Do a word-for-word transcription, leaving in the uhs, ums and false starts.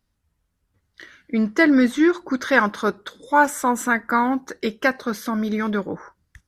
Une telle mesure coûterait entre trois cent cinquante et quatre cents millions d'euros.